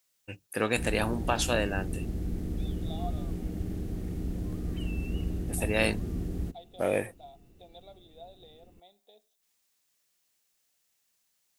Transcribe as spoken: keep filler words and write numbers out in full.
Creo que estarías un paso adelante. Claro. Estaría ahí. Ahí te A va ver. esta. Tener la habilidad de leer mentes